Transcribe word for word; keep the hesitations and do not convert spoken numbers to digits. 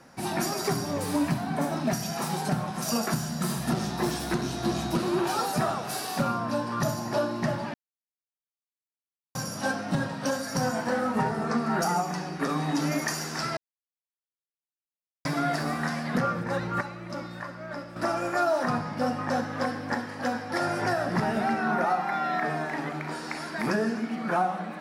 Round